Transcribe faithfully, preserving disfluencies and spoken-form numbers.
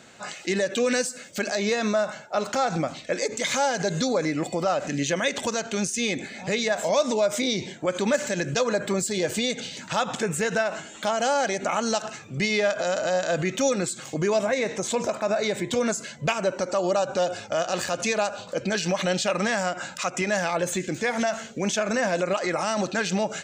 إلى تونس في الأيام القادمة. الاتحاد الدولي للقضاة اللي جمعية قضاة التونسيين هي عضوة فيه وتمثل الدولة التونسية فيه، هبطت زادة قرار يتعلق بتونس وبوضعية السلطة القضائية في تونس بعد التطورات الخطيرة. تنجموا احنا نشرناها، حطيناها على السيت نتاعنا ونشرناها للرأي العام، وتنجموا